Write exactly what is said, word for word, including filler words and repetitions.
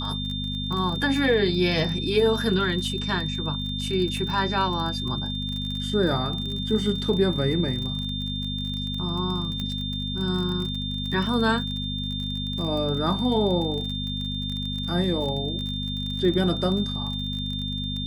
啊。哦，但是也也有很多人去看是吧？去去拍照啊什么的。是呀，就是特别唯美嘛。哦，嗯、呃，然后呢？呃，然后还有这边的灯塔。